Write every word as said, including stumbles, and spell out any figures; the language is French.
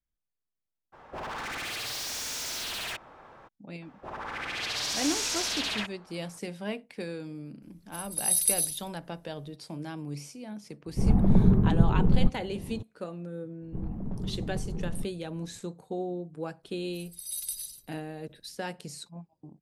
Oui. Ah non, je vois ce que tu veux dire. C'est vrai que, hum, ah, bah, est-ce qu'Abidjan n'a pas perdu de son âme aussi, hein, c'est possible. Alors après, tu as les villes comme, euh, je sais pas si tu as fait Yamoussoukro, Bouaké, euh, tout ça qui sont.